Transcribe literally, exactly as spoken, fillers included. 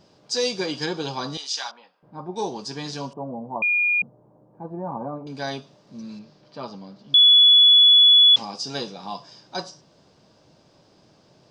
这一个 Eclipse 的环境下面，那不过我这边是用中文化，它这边好像应该嗯叫什么啊之类的哈啊。